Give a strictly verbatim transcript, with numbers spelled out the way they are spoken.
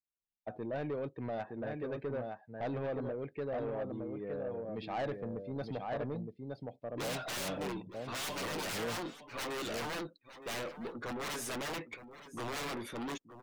بتاعت الاهلي، قلت ما احنا الاهلي كده قلت ما كده. احنا هل كده هو لما كده يقول كده هل هو هو لما يقول بي كده هو مش عارف بي ان في ناس مش عارف محترمين؟ ان في ناس محترمين لا فاهم فاهم هو هو الاول هو الاول يعني جمهور الزمالك جمهور ما بيفهموش